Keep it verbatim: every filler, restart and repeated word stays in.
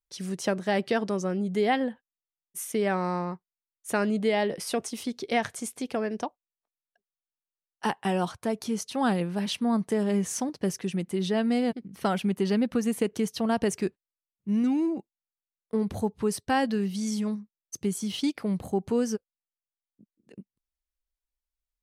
qui vous tiendrait à cœur dans un idéal. C'est un, c'est un idéal scientifique et artistique en même temps. Ah, alors ta question elle est vachement intéressante parce que je m'étais jamais, enfin je m'étais jamais posé cette question-là parce que nous on propose pas de vision spécifique, on propose